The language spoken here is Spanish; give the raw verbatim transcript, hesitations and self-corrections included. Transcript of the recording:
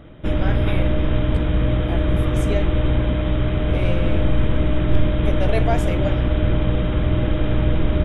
imagen artificial eh, que te repase y bueno.